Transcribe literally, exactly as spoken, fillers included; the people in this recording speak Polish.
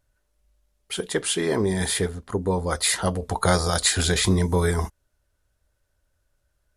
Przecie przyjemnie się wypróbować albo pokazać, że się nie boję.